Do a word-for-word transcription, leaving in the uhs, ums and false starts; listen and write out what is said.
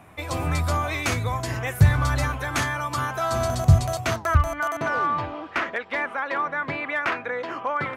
Mi único hijo, ese maleante me lo mató. No, no, no. El que salió de mi vientre hoy